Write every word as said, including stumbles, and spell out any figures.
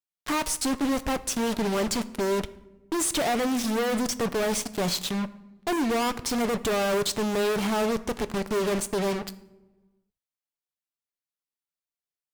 Half stupid with fatigue and want of food, Mister Evans yielded to the boy's suggestion and walked to the door which the maid held with difficulty against the wind.